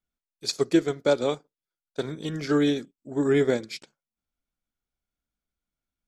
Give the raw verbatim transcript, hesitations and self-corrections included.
is forgiven better than an injury revenged.